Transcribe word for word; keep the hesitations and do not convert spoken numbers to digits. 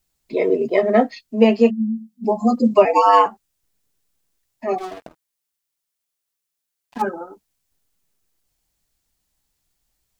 क्या मिल गया मतलब मैं क्या बहुत बड़ा। हाँ हाँ